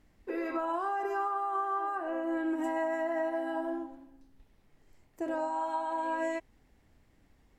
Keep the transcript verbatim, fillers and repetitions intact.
Über die Alm her, drei